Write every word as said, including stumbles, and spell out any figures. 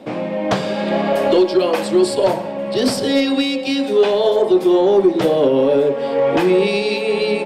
No drums, real soft. Just say we give you all the glory, Lord. We